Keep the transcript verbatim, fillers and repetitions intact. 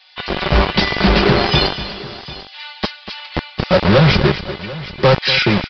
Однажды падший